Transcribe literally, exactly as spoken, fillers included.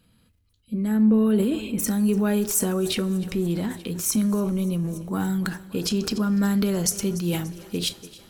Ennamboole esangibwayo ekisaawe ky'omupiira ekisinga obunene mu ggwanga ekiyitibwa Mandela Stadium.